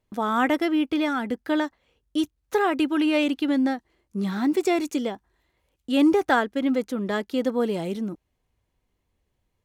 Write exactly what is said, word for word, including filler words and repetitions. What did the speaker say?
വാടക വീട്ടിലെ അടുക്കള ഇത്ര അടിപൊളിയായിരിക്കുമെന്ന് ഞാൻ വിചാരിച്ചില്ല. എൻറെ താൽപ്പര്യം വെച്ച് ഉണ്ടാക്കിയത് പോലെ ആയിരുന്നു!